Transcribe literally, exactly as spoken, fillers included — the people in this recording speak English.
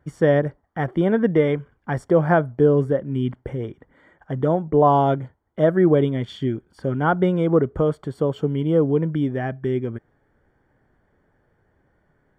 He said, "At the end of the day, I still have bills that need paid. I don't blog every wedding I shoot, so not being able to post to social media wouldn't be that big of a